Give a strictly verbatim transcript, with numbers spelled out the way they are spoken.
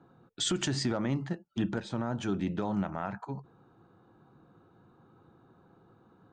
Successivamente il personaggio di Donna Marco